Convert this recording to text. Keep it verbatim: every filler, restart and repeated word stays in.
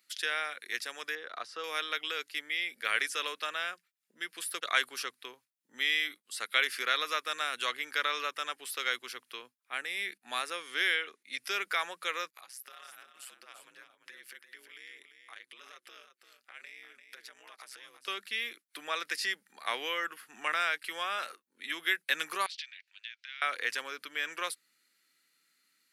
याच्यामध्ये असं व्हायला लागलं की मी गाडी चालवताना मी पुस्तक ऐकू शकतो, मी सकाळी फिरायला जाताना, जॉगिंग करायला जाताना पुस्तक ऐकू शकतो आणि माझा वेळ इतर कामं करत असताना सुद्धा म्हणजे ते इफेक्टिव्हली ऐकलं जातं आणि त्याच्यामुळे असंही होतं की तुम्हाला त्याची आवड म्हणा किंवा you get engrossed in it, म्हणजे त्या याच्यामध्ये तुम्ही एनग्रॉस